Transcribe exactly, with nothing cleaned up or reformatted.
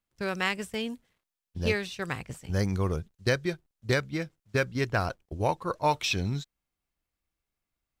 through a magazine, they, here's your magazine. They can go to w w w dot walker auctions